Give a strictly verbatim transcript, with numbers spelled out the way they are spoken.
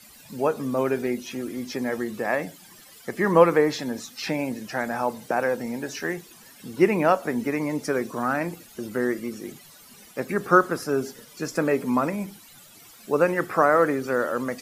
what motivates you each and every day. If your motivation is change and trying to help better the industry, getting up and getting into the grind is very easy. If your purpose is just to make money, well, then your priorities are, are mixed.